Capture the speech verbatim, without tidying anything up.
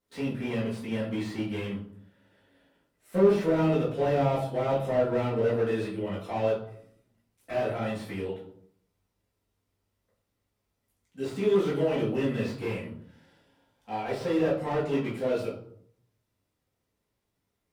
sixteen p m It's the N B C game. First round of the playoffs, wild card round, whatever it is that you want to call it, at Heinz Field. The Steelers are going to win this game. Uh, I say that partly because the